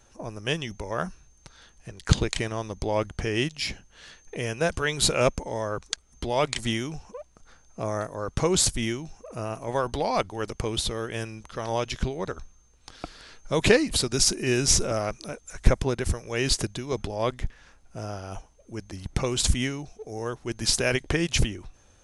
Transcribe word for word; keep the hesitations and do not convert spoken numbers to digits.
on the menu bar and click in on the blog page, and that brings up our blog view, our, our post view uh, of our blog, where the posts are in chronological order. Okay, so this is uh, a couple of different ways to do a blog uh, with the post view or with the static page view.